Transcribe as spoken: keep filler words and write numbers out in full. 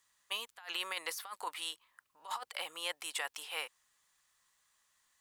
میں تعلیم نسواں کو بھی بہت اہمیت دی جاتی ہے۔